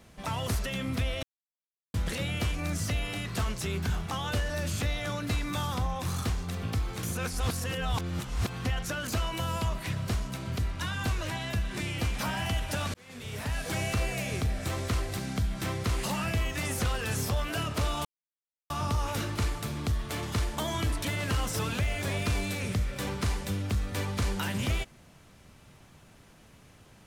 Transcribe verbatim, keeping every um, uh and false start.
Aus dem Weg Regen sieht und die alle schön und immer hoch. So so sehr Herz als Sommer. I'm happy, heute bin ich happy. Heute ist alles wunderbar. Und genauso lebe ich. Ein